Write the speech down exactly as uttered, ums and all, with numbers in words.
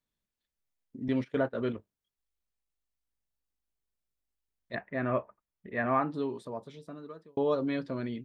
دي مشكلة هتقابله. يع يعني هو يعني هو عنده سبعتاشر سَنة دلوقتي وهو مِيّة وتمانين.